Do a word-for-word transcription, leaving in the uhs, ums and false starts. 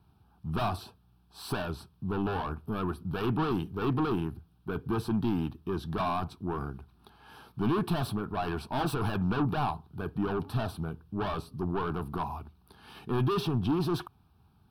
Thus says the Lord. In other words, they believe, they believe that this indeed is God's word. The New Testament writers also had no doubt that the Old Testament was the word of God. In addition, Jesus